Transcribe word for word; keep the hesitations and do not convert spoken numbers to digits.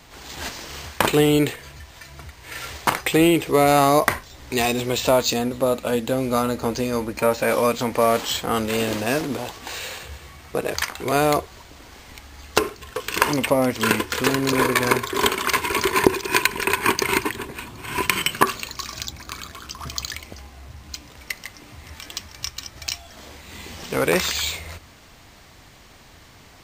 cleaned, cleaned. Well, yeah, this is my start end, but I don't gonna continue because I ordered some parts on the internet. But whatever. Well, on the parts we cleaning it again. There it is.